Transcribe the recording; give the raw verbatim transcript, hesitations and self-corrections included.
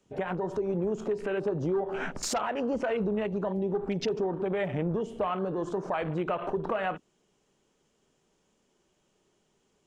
क्या दोस्तों ये न्यूज किस तरह से जियो सारी की सारी दुनिया की कंपनी को पीछे छोड़ते हुए हिंदुस्तान में दोस्तों फाइव जी का खुद का